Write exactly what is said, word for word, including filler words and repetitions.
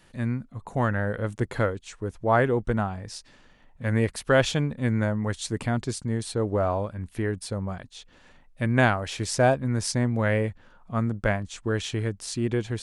in a corner of the coach with wide-open eyes, and the expression in them which the Countess knew so well and feared so much. And now she sat in the same way on the bench where she had seated herself